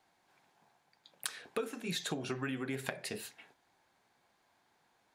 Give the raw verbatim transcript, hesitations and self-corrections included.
Both of these tools are really, really effective.